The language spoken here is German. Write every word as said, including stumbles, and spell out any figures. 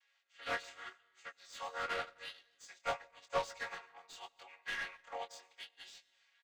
Vielleicht für, für die Zuhörer, die sich damit nicht auskennen und so dumm wie ein Brot sind wie ich,